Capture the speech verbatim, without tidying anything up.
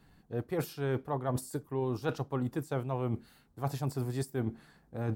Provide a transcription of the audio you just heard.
Pierwszy program z cyklu Rzecz o Polityce w nowym dwa tysiące dwudziestym